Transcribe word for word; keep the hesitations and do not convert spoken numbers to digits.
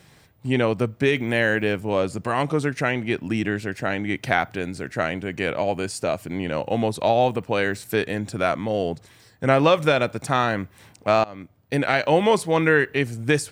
you know, the big narrative was the Broncos are trying to get leaders, they're trying to get captains, they're trying to get all this stuff. And, you know, almost all of the players fit into that mold. And I loved that at the time. Um, and I almost wonder if this